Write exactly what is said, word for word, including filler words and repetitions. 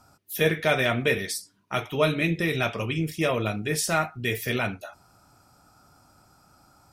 cerca de Amberes, actualmente en la provincia holandesa de Zelanda.